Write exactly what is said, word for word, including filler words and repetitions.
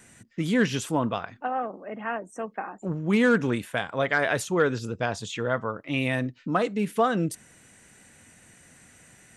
The year's just flown by. Oh, it has so fast. Weirdly fast. Like I, I swear this is the fastest year ever, and might be fun.